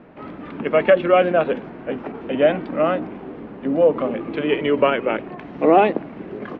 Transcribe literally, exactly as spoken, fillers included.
If I catch you riding at it again, right, you walk on it until you get your new bike back. Alright?